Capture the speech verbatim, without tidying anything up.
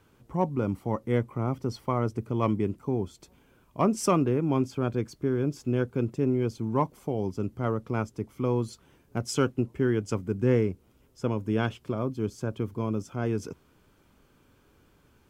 problem for aircraft as far as the Colombian coast. On Sunday, Montserrat experienced near continuous rockfalls and pyroclastic flows at certain periods of the day. Some of the ash clouds are said to have gone as high as